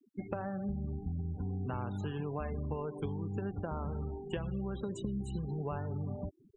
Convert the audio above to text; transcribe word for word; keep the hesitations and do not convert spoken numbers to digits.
饭。那时外婆拄着杖，将我手轻轻挽。